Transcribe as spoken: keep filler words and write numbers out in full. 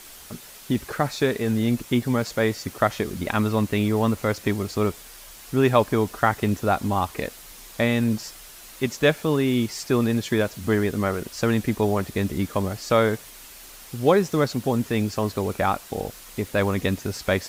You'd crush it in the e-commerce space, you'd crush it with the Amazon thing. You're one of the first people to sort of really help people crack into that market. And it's definitely still an industry that's booming at the moment. So many people want to get into e-commerce. So what is the most important thing someone's got to look out for if they want to get into the space